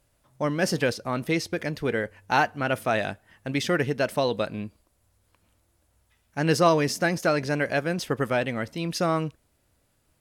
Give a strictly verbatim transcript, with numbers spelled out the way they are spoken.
Or message us on Facebook and Twitter at Matafaya, and be sure to hit that follow button. And as always, thanks to Alexander Evans for providing our theme song.